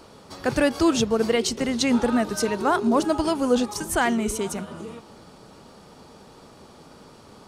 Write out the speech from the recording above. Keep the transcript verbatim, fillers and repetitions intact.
которые тут же, благодаря четыре джи интернету Теле два, можно было выложить в социальные сети.